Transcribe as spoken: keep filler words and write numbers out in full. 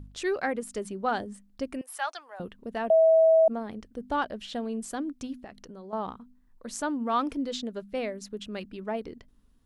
True artist as he was, Dickens seldom wrote without in mind the thought of showing some defect in the law, or some wrong condition of affairs which might be righted.